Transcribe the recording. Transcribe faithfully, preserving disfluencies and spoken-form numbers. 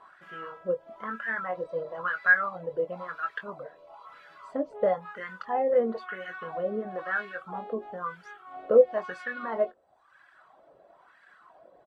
with Empire magazine that went viral in the beginning of October. Since then, the entire industry has been weighing in the value of mobile films, both as a cinematic